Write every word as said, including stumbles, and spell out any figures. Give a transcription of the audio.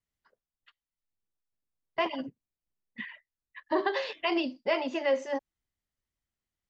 那你那你那你现在是